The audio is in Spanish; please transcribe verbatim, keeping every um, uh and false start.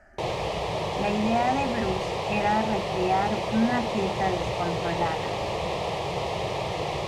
La idea de Bruce era recrear una fiesta descontrolada.